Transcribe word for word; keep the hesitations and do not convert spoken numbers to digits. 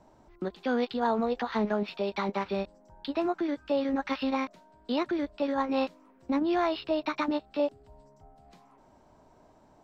無期懲役は重いと反論していたんだぜ。気でも狂っているのかしら。いや狂ってるわね。何を愛していたためって、